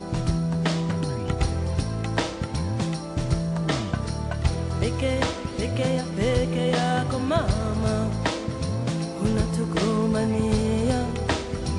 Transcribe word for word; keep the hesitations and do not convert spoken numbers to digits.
Peke, peke ya, peke yako mama, unatukumania